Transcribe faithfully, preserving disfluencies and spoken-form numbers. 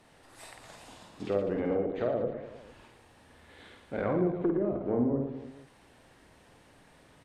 driving an old car. I almost forgot one more